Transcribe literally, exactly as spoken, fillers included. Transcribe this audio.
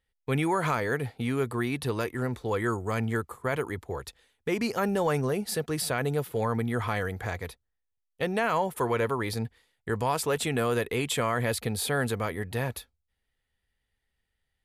When you were hired, you agreed to let your employer run your credit report, maybe unknowingly simply signing a form in your hiring packet. And now, for whatever reason, your boss lets you know that H R has concerns about your debt.